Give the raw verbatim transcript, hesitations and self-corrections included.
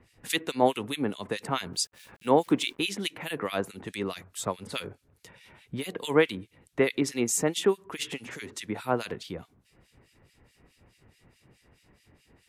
fit the mold of women of their times, nor could you easily categorize them to be like so-and-so. Yet already, there is an essential Christian truth to be highlighted here.